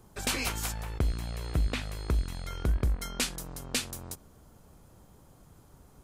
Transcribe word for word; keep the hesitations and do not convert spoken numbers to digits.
Beats.